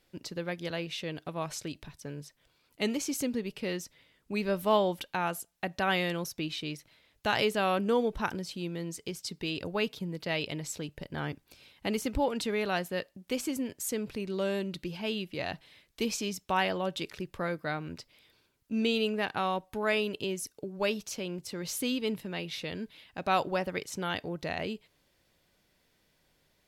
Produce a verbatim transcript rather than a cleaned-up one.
to the regulation of our sleep patterns. And this is simply because we've evolved as a diurnal species. That is, our normal pattern as humans is to be awake in the day and asleep at night. And it's important to realise that this isn't simply learned behaviour, this is biologically programmed, meaning that our brain is waiting to receive information about whether it's night or day.